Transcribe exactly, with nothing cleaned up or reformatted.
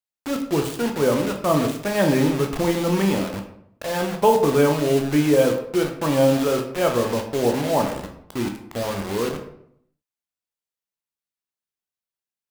This was simply a misunderstanding between the men, and both of them will be as good friends as ever before morning, sweet Cornwood.